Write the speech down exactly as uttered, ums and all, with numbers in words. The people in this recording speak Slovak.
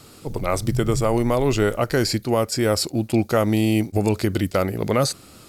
Lebo nás by teda zaujímalo, že aká je situácia s útulkami vo Veľkej Británii, lebo nás